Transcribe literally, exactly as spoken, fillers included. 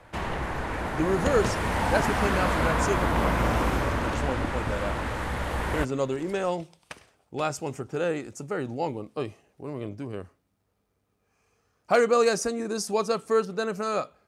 The reverse, that's what came out from that signal. I just wanted to point that out. Here's another email. Last one for today. It's a very long one. Oy, what am I going to do here? Hi, Rebelli. I send you this WhatsApp first, but then if not,